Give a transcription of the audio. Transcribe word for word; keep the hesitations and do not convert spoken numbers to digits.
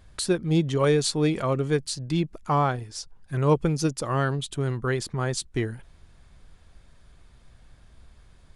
looks at me joyously out of its deep eyes and opens its arms to embrace my spirit.